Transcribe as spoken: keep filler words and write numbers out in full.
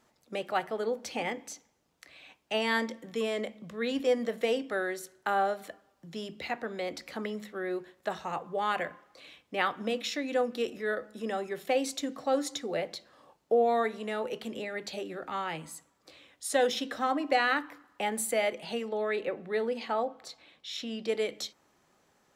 make like a little tent, and then breathe in the vapors of the peppermint coming through the hot water. Now, make sure you don't get your, you know, your face too close to it, or, you know, it can irritate your eyes. So she called me back and said, hey, Lori, it really helped. She did it